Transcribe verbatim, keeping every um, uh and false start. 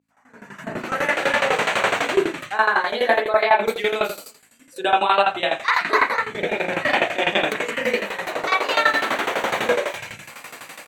Nah, ini dari Korea Gus Yunus. Sudah mualaf ya.